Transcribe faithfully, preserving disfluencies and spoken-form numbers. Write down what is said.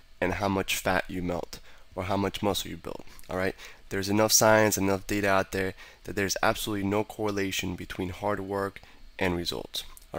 and how much fat you melt or how much muscle you build. All right, there's enough science, enough data out there that there's absolutely no correlation between hard work and results.